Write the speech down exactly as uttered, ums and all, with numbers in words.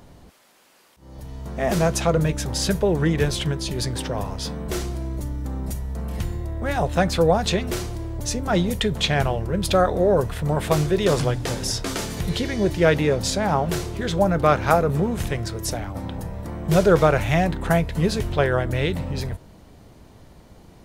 And that's how to make some simple reed instruments using straws. Well, thanks for watching. See my YouTube channel, rimstar dot org, for more fun videos like this. In keeping with the idea of sound, here's one about how to move things with sound. Another about a hand-cranked music player I made using a